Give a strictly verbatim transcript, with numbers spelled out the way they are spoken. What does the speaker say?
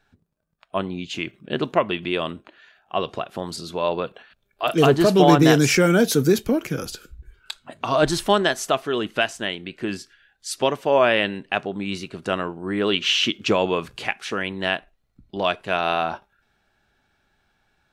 on YouTube. It'll probably be on other platforms as well, but I, It'll I just probably find be in the show notes of this podcast. I just find that stuff really fascinating because Spotify and Apple Music have done a really shit job of capturing that, like, uh,